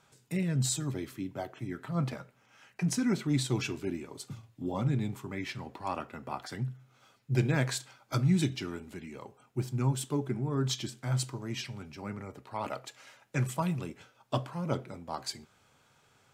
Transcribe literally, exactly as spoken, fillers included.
and survey feedback to your content, consider three social videos. One, an informational product unboxing. The next, a music-driven video with no spoken words, just aspirational enjoyment of the product. And finally, a product unboxing.